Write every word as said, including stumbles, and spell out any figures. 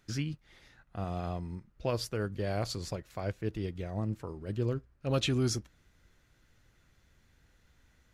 crazy. Um, plus their gas is like five fifty a gallon for regular. How much you lose at